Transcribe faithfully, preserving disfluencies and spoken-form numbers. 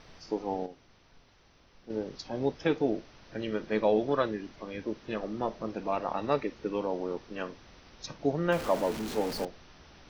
있어서 잘못해도 아니면 내가 억울한 일을 당해도 그냥 엄마 아빠한테 말을 안 하게 되더라고요. 그냥 자꾸 혼날까봐 무서워서.